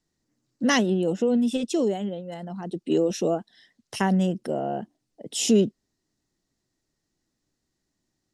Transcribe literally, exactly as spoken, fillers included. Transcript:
那有时候那些救援人员的话，就比如说他那个去